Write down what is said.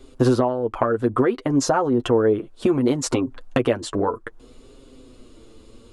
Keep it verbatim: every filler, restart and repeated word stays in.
This is all a part of a great and salutary human instinct against work.